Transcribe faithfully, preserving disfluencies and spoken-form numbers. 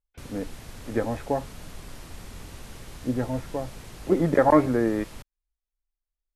Mais il dérange quoi? Il dérange quoi? Oui, il dérange les...